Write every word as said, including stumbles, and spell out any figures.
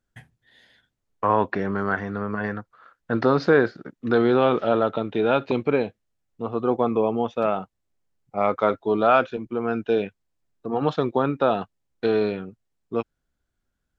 Ok, me imagino, me imagino. Entonces, debido a, a la cantidad, siempre nosotros cuando vamos a, a calcular, simplemente tomamos en cuenta eh, los